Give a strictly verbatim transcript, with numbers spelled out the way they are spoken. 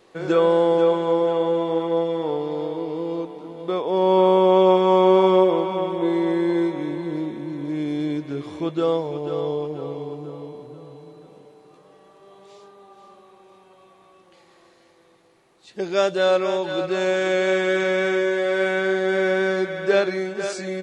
داد به امید خدا چقدر عقده در این سینه